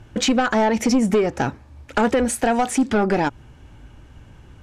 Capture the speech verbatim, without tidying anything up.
Spočívá, a já nechci říct dieta, ale ten stravovací program.